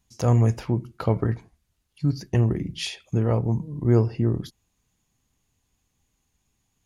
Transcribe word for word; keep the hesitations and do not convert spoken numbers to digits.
Down My Throat covered "Youth and Rage" on their album "Real Heroes".